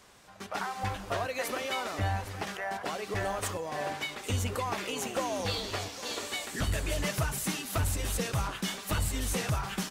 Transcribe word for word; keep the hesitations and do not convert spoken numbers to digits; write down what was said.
Ora che spagnolo, ora conosco, easy come, easy go. Lo que viene fácil, fácil se va, fácil se va.